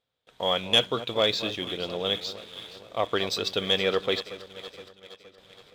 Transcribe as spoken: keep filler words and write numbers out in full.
On network devices, you'll get it on the Linux operating system, many other places.